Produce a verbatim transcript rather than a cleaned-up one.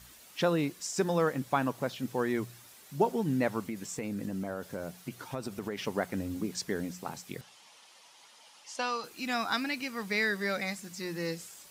Shelley, similar and final question for you. What will never be the same in America because of the racial reckoning we experienced last year? So, you know, I'm going to give a very real answer to this.